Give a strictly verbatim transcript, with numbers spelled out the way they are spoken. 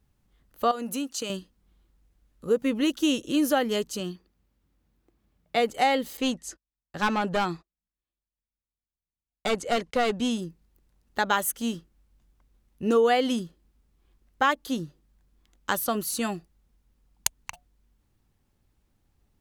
Founding Republiki Israël Eid el-Fitr Ramadan Eid el-Kebir Tabaski Noël Pâques Assomption